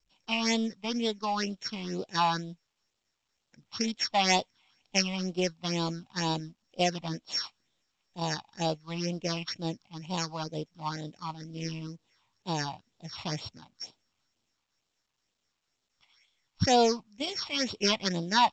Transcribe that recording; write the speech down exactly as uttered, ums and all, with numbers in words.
And then you're going to um, teach that and then give them um, evidence uh, of re-engagement and how well they've learned on a new uh, assessment. So this is it in a nutshell.